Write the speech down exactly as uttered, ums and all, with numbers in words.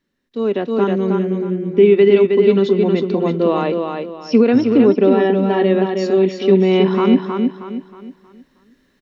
Tu in realtà non devi vedere un pochino sul momento quando hai. Sicuramente puoi provare ad andare verso il fiume Han.